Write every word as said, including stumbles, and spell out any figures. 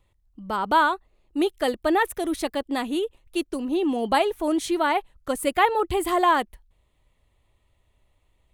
बाबा, मी कल्पनाच करू शकत नाही की तुम्ही मोबाईल फोनशिवाय कसे काय मोठे झालात.